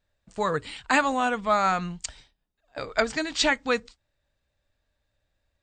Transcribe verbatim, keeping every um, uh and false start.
forward. I have a lot of, um, I was going to check with